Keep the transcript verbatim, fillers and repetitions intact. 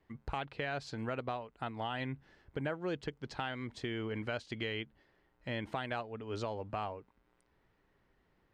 podcasts and read about online, but never really took the time to investigate and find out what it was all about.